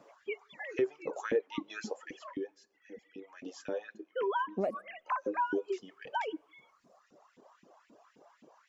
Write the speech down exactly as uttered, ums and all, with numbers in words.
Having acquired eight years of experience, it has been my desire to eventually start my own lone team.